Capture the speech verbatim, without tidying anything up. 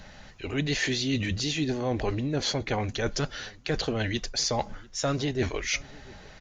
Rue des Fusils du dix-huit novembre mille neuf cent quarante-quatre, quatre-vingt-huit, cent Saint-Dié-des-Vosges